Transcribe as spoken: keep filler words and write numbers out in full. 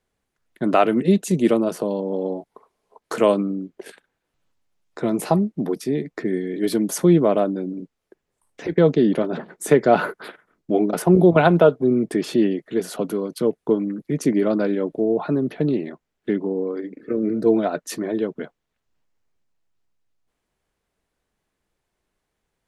그냥 나름 일찍 일어나서 그런 그런 삶? 뭐지? 그 요즘 소위 말하는 새벽에 일어나는 새가 뭔가 성공을 한다는 듯이 그래서 저도 조금 일찍 일어나려고 하는 편이에요. 그리고 그런 운동을 아침에 하려고요.